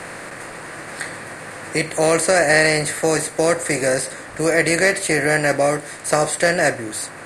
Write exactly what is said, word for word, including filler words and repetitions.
It also arranged for sport figures to educate children about substance abuse.